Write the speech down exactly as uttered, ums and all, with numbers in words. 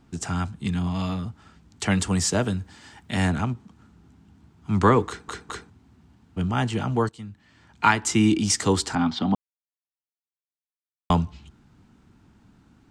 the time, you know, uh, turned twenty-seven, and I'm I'm broke. But mind you, I'm working I T East Coast time, so I'm um.